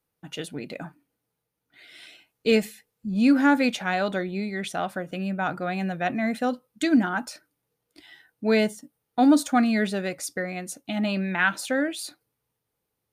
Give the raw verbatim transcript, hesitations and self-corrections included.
much as we do. If you have a child or you yourself are thinking about going in the veterinary field, do not. With almost twenty years of experience and a master's,